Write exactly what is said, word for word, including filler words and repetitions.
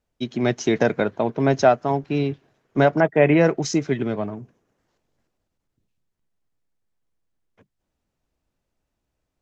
कि कि मैं थिएटर करता हूँ, तो मैं चाहता हूँ कि मैं अपना करियर उसी फील्ड में बनाऊँ।